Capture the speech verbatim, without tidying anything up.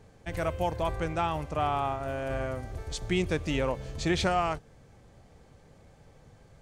Anche il rapporto up and down tra eh, spinta e tiro, si riesce a